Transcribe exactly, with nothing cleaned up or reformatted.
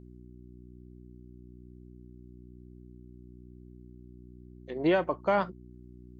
India पक्का?